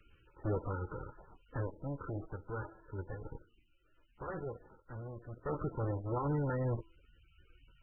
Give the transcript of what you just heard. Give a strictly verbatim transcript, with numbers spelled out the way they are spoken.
feel positive. And increase the breath capability. By this, I mean to focus on one main